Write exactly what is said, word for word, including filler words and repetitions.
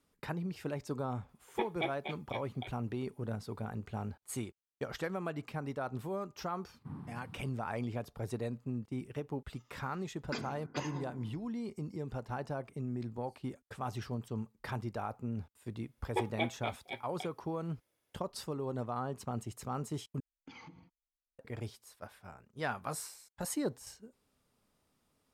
Kann ich mich vielleicht sogar vorbereiten? Brauche ich einen Plan B oder sogar einen Plan C? Ja, stellen wir mal die Kandidaten vor. Trump, ja, kennen wir eigentlich als Präsidenten. Die Republikanische Partei hat ihn ja im Juli in ihrem Parteitag in Milwaukee quasi schon zum Kandidaten für die Präsidentschaft auserkoren. Trotz verlorener Wahl zwanzig zwanzig und Gerichtsverfahren. Ja, was passiert